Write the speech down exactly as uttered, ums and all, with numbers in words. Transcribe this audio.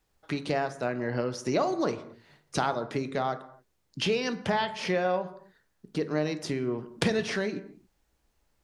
Peacast. I'm your host, the only Tyler Peacock. Jam-packed show. Getting ready to penetrate